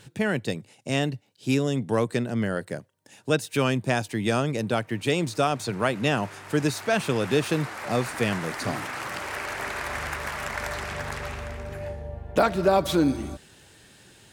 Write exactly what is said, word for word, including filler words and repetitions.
parenting, and healing broken America. Let's join Pastor Young and Doctor James Dobson right now for this special edition of Family Talk. Doctor Dobson,